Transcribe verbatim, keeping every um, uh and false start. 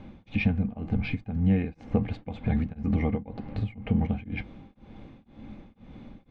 wciśniętym Altem, Shiftem nie jest dobry sposób, jak widać, za dużo roboty. Zresztą tu można się gdzieś